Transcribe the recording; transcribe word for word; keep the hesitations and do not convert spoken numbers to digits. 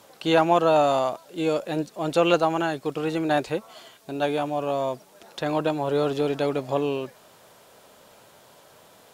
कि आमर ये अंचल तमाने इको टूरिज्म नहीं थे जेनटा कि आमर ठेंगो डैम हरिहर जोर गोटे भल